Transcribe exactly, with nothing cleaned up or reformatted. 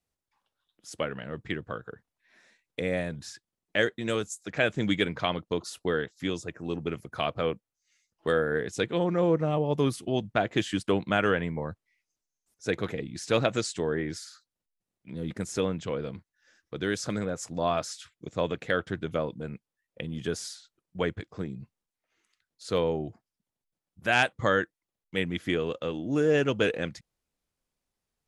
Spider-Man or Peter Parker. And, you know, it's the kind of thing we get in comic books where it feels like a little bit of a cop-out, where it's like, oh, no, now all those old back issues don't matter anymore. It's like, okay, you still have the stories, you know, you can still enjoy them, but there is something that's lost with all the character development, and you just wipe it clean. So that part made me feel a little bit empty.